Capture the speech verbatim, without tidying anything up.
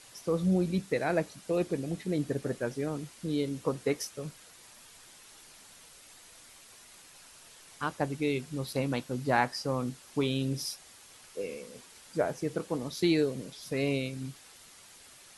Esto es muy literal, aquí todo depende mucho de la interpretación y el contexto. Ah, casi que, no sé, Michael Jackson, Queens, eh, ya, si otro conocido, no sé,